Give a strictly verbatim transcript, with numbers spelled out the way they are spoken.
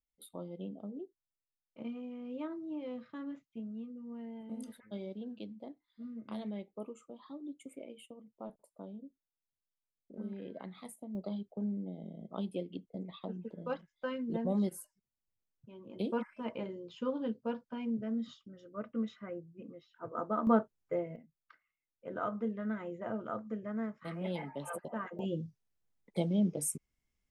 صغيرين قوي. آه يعني خمس سنين و مم، صغيرين جدا. م- على م. ما يكبروا شوية حاولي تشوفي أي شغل بارت تايم. م. وأنا حاسة إنه ده هيكون ايديال جدا بس لحد البارت تايم ده مش، لمامز. يعني إيه؟ البارت الشغل البارت تايم ده مش مش برضه مش هيدي، مش هبقى بقبض آه، القبض اللي انا عايزاه او القبض اللي انا في حياتي تمام بس. اتعودت عليه. تمام بس